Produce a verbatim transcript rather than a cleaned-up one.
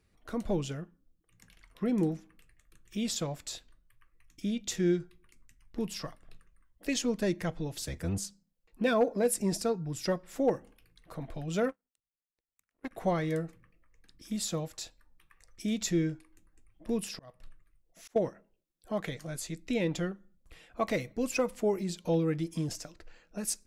composer, remove esoft e two bootstrap. This will take a couple of seconds. Now let's install Bootstrap four. Composer, require esoft e two bootstrap four. Okay, let's hit the enter. Okay, Bootstrap four is already installed. Let's